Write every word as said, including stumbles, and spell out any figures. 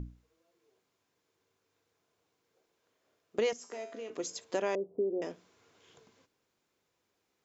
Брестская крепость, вторая серия.